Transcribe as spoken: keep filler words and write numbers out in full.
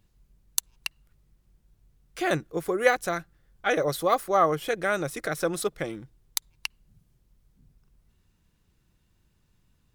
Ken Ofori-Atta ayɛ ɔsoafo a ɔhwɛ Ghana sikasɛm so pɛn.